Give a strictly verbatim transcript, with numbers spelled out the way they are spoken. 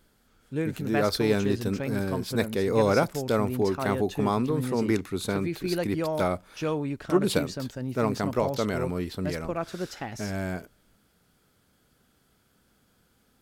Vilket alltså är en liten eh, snäcka i örat där de får, kan få kommandon från bildproducent, skripta, producent, där de kan prata med dem och liksom ge dem. Eh,